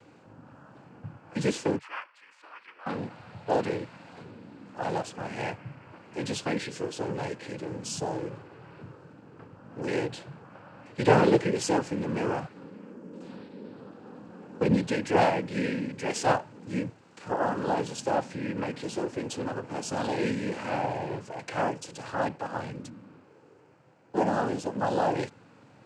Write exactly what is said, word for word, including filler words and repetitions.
I just thought, body, I lost my hair. It just makes you feel so naked and so weird. You don't look at yourself in the mirror. When you do drag, you dress up, you put on loads of stuff, you make yourself into another personality, you have a character to hide behind. When I was at my lowest,